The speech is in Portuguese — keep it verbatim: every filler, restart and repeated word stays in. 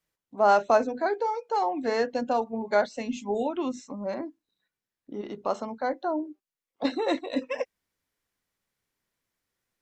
Vai, faz um cartão então, vê, tenta algum lugar sem juros, né? E, e passa no cartão.